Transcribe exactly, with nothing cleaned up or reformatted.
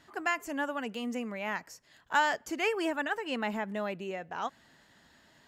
Welcome back to another one of Games Aim Reacts. Uh, today we have another game I have no idea about.